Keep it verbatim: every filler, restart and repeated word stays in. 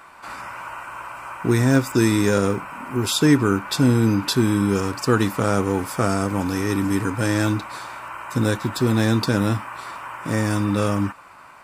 We have the uh, receiver tuned to uh, thirty-five oh five on the eighty meter band, connected to an antenna, and um,